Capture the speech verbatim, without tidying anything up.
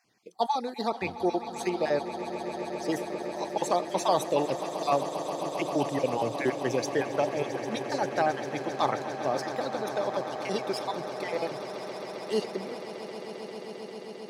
Avaa nyt ihan niin kuin silleen, siis osa, osastolle tiput jonoon tyyppisesti, että mitä tämä nyt niin kuin tarkoittaa. Siis käytännössä otat kehityshankkeen,